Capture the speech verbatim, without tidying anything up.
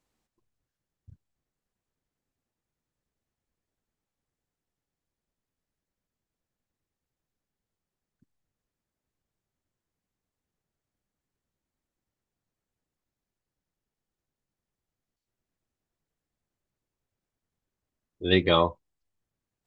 Legal.